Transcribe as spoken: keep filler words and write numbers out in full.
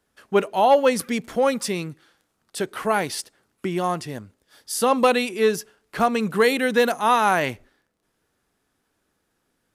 would always be pointing to Christ beyond him. Somebody is coming greater than I.